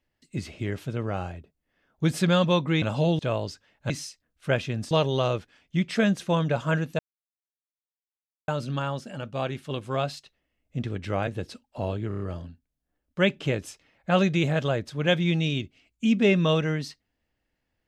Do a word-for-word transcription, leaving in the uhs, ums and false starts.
is here for the ride. With some elbow grease and a whole stalls, and nice, fresh and a lot of love, you transformed a hundred thousand miles and a body full of rust into a drive that's all your own. Brake kits, L E D headlights, whatever you need, eBay Motors